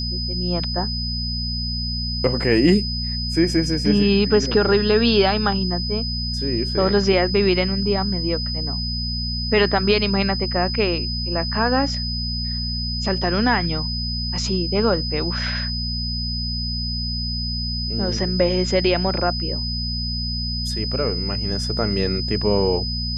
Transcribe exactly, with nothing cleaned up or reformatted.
de mierda. Ok. Sí, sí, sí, sí, sí. Sí, pues qué horrible vida, imagínate Sí, sí. todos los días vivir en un día mediocre, ¿no? Pero también imagínate cada que, que la cagas, saltar un año, así de golpe, uff, nos Mm, envejeceríamos rápido. sí, pero imagínense también, tipo.